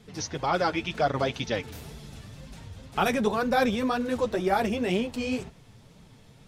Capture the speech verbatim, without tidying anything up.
जिसके बाद आगे की कार्रवाई की जाएगी। हालांकि दुकानदार ये मानने को तैयार ही नहीं कि